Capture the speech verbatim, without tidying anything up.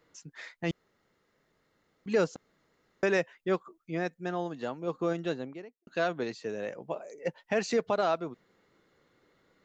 Yani biliyorsun böyle yok yönetmen olmayacağım, yok oyuncu olacağım. Gerek yok abi böyle şeylere. Her şey para abi.